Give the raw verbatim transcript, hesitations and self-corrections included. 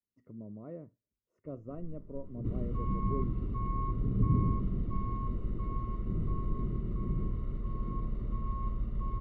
Мамая. Сказання про Мамаєве побоїще.